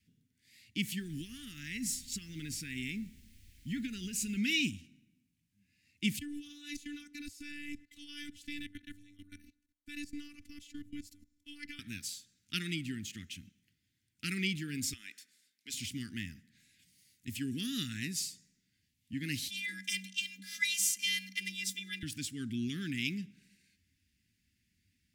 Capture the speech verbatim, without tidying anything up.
If you're wise, Solomon is saying, you're going to listen to me. If you're wise, you're not going to say, oh, I understand everything already. That is not a posture of wisdom. Oh, I got this. I don't need your instruction. I don't need your insight, Mister Smart Man. If you're wise, you're going to hear and increase in, and the E S V renders this word learning,